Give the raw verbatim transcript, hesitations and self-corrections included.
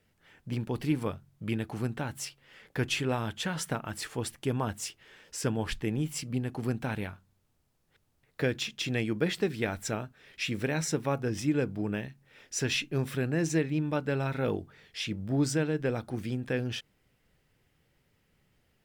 Dimpotrivă, binecuvântați, căci la aceasta ați fost chemați, să moșteniți binecuvântarea. Căci cine iubește viața și vrea să vadă zile bune, să-și înfrâneze limba de la rău și buzele de la cuvinte înșelătoare.